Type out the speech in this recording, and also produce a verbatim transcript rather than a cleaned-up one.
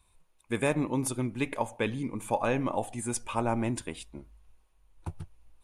Wir werden unseren Blick auf Berlin und vor allem auf dieses Parlament richten.